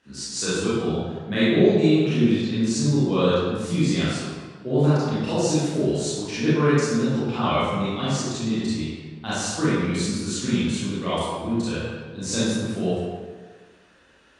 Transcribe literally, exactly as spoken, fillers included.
says Whipple, may all be included in the single word enthusiasm, or that impulsive force which liberates the mental power from the ice of timidity, as spring loosens the streams from the grasp of winter and sends them forth